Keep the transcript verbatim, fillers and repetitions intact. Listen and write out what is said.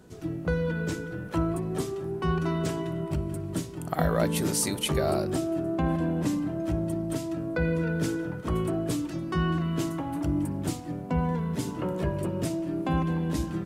Alright, Raichu, let's see what you got.